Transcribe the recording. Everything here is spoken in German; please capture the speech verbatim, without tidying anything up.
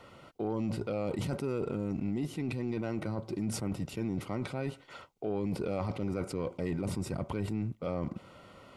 Und äh, ich hatte äh, ein Mädchen kennengelernt gehabt in Saint-Étienne in Frankreich und äh, habe dann gesagt so, ey, lass uns hier abbrechen. Äh,